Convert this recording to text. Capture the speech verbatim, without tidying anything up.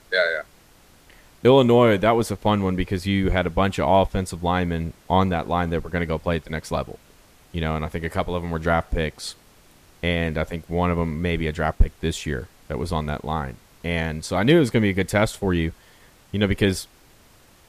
Yeah, yeah. Illinois, that was a fun one because you had a bunch of offensive linemen on that line that were going to go play at the next level. You know, and I think a couple of them were draft picks, and I think one of them maybe a draft pick this year that was on that line. And so I knew it was going to be a good test for you, you know, because